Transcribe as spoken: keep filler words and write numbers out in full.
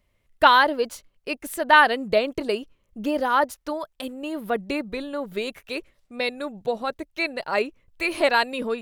ਕਾਰ ਵਿੱਚ ਇੱਕ ਸਧਾਰਨ ਡੈਂਟ ਲਈ ਗ਼ੈਰਾਜ ਤੋਂ ਇੰਨੇ ਵੱਡੇ ਬਿੱਲ ਨੂੰ ਵੇਖ ਕੇ ਮੈਨੂੰ ਬਹੁਤ ਘਿਣ ਆਈ ਤੇ ਹੈਰਾਨੀ ਹੋਈ।